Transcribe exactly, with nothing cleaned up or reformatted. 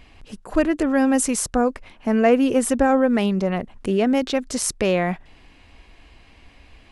He quitted the room as he spoke, and Lady Isabel remained in it, the image of despair.